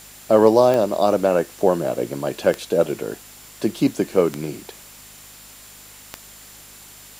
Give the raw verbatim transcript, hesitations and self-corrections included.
I rely on automatic formatting in my text editor to keep the code neat.